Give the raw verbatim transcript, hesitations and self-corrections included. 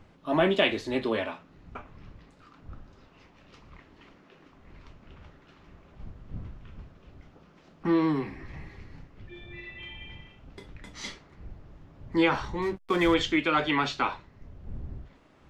甘いみたいですね、どうやら。うん。いや、本当に美味しくいただきました。